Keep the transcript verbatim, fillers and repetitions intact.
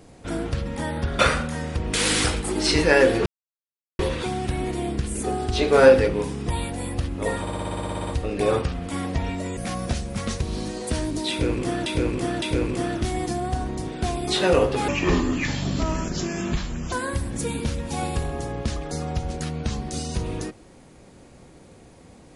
시사해야 되고 찍어야 되고 어, 근데요 지금 지금 지금 차를 어떻게 줘야